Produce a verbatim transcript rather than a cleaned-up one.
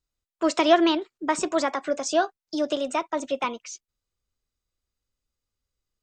Posteriorment va ser posat a flotació i utilitzat pels britànics.